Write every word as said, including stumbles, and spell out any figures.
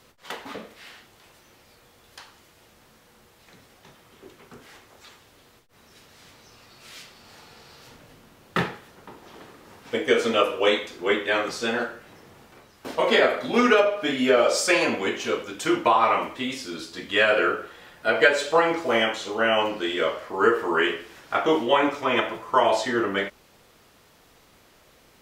Think that's enough weight to weight down the center? Okay, I've glued up the uh, sandwich of the two bottom pieces together. I've got spring clamps around the uh, periphery. I put one clamp across here to make